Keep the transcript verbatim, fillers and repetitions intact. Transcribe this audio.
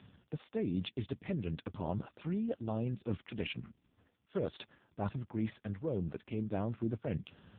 The stage is dependent upon three lines of tradition. First, that of Greece and Rome that came down through the French.